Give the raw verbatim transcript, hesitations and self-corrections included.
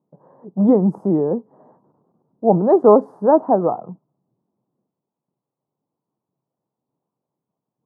眼前，我们那时候实在太软了。